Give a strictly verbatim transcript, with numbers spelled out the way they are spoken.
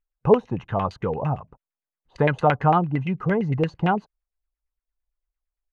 Postage costs go up. Stamps dot com gives you crazy discounts